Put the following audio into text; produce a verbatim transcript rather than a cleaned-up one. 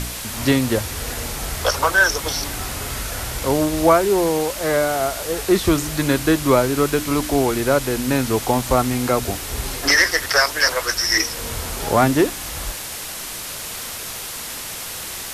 Jinja waliwo issues dino eddwaliro de tuli kuwulira de nenzo confirmingako nyereke bitambula nga baziri wanje